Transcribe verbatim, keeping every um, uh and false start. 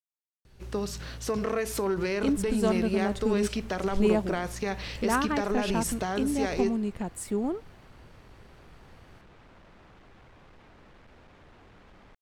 son resolver de inmediato, es quitar la burocracia, es quitar la distancia.